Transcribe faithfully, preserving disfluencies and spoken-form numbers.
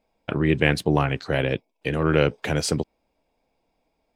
readvanceable line of credit in order to kind of simplify